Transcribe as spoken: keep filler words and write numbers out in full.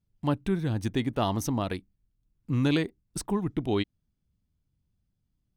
മറ്റൊരു രാജ്യത്തേക്ക് താമസം മാറി, ഇന്നലെ സ്കൂൾ വിട്ടുപോയി.